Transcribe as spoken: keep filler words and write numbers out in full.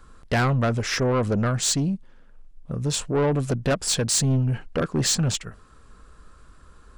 Down by the shore of the North Sea, this world of the depths had seemed darkly sinister.